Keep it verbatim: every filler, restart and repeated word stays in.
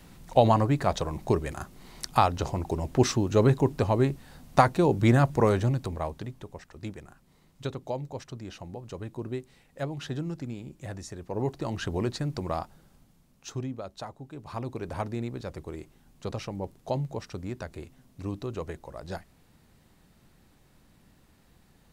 অমানবিক আচরণ করবে না। আর যখন কোনো পশু জবাই করতে হবে তাকেও বিনা প্রয়োজনে তোমরা অতিরিক্ত কষ্ট দিবে না, যত কম কষ্ট দিয়ে সম্ভব জবাই করবে। এবং সেজন্য তিনি এই হাদিসের পরবর্তী অংশে বলেছেন, তোমরা ছুরি বা চাকুকে ভালো করে ধার দিয়ে নিবে যাতে করে যথাসম্ভব কম কষ্ট দিয়ে তাকে দ্রুত জবাই করা যায়।